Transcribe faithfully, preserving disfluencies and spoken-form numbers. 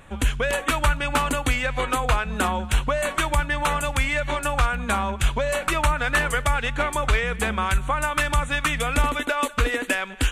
Wave you want me wanna wave for no one now. Wave you want me wanna wave for no one now. Wave you want and everybody come and wave them and follow me massive if you love it, don't play them.